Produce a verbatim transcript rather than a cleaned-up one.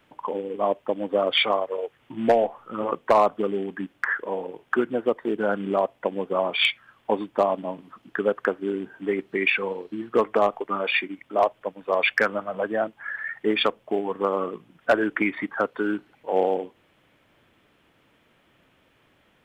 ahol láttamozására ma tárgyalódik a környezetvédelmi láttamozás, azután a következő lépés a vízgazdálkodási láttamozás kellene legyen, és akkor előkészíthető a